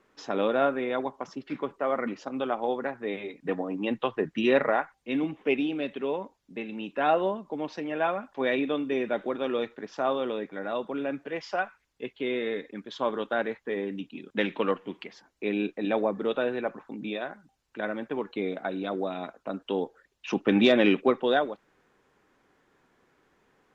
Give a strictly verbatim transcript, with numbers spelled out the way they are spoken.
Salvadora de Aguas Pacífico estaba realizando las obras de, de movimientos de tierra en un perímetro delimitado, como señalaba. Fue ahí donde, de acuerdo a lo expresado, a lo declarado por la empresa, es que empezó a brotar este líquido del color turquesa. El, el agua brota desde la profundidad, claramente porque hay agua tanto suspendida en el cuerpo de agua.